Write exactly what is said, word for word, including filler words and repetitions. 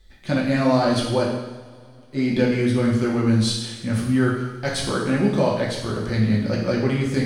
kind of analyze what A E W is going for their women's, you know, from your expert, and we'll call it expert opinion. Like, like what do you think